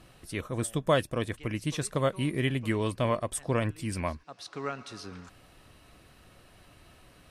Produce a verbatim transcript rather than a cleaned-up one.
их, выступать против политического и религиозного обскурантизма.